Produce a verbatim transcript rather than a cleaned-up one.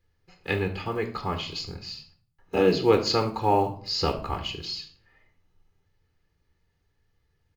an atomic consciousness. That is what some call subconscious.